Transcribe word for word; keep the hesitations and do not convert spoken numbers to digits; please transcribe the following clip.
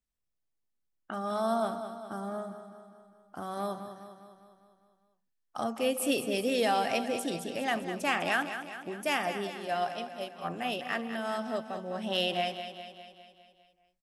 Ờ, ờ, ờ. Ok chị, thế thì ờ, em sẽ chỉ chị cách làm bún chả nhá. Bún chả thì ờ, em thấy món này ăn ờ, hợp vào mùa hè này.